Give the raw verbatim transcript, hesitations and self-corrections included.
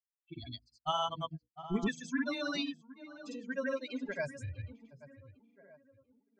Um, which is really, just really interesting.